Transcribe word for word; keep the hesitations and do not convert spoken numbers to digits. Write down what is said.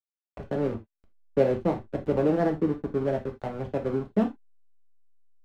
Exactament. Per això, perquè volem garantir el futur de la pesca en la nostra província,